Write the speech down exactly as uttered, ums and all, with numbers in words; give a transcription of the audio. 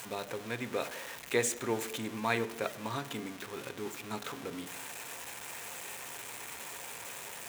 ꯇꯧꯅꯔꯤꯕ ꯀꯦꯁꯄꯔꯣꯚꯀꯤ ꯃꯥꯌꯣꯛꯇ ꯃꯍꯥꯛꯀꯤ ꯃꯤꯡꯊꯣꯜ ꯑꯗꯨ ꯉꯥꯛꯊꯣꯛꯂꯝꯃꯤ꯫